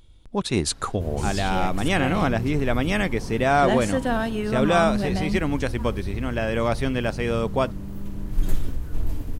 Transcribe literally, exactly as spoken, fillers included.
What is corn? A la mañana, ¿no? A las diez de la mañana, que será, bueno, se hablaba, se, se hicieron muchas hipótesis, ¿no? La derogación de la seis doscientos veinticuatro.